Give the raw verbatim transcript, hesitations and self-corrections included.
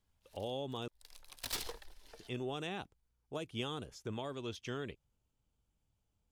all my in one app, like Giannis, The Marvelous Journey.